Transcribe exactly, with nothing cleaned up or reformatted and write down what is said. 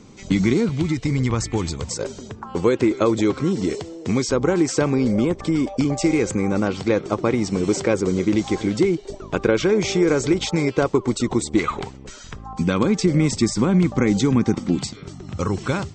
И грех будет ими не воспользоваться. В этой аудиокниге мы собрали самые меткие и интересные, на наш взгляд, афоризмы и высказывания великих людей, отражающие различные этапы пути к успеху. Давайте вместе с вами пройдем этот путь. Рука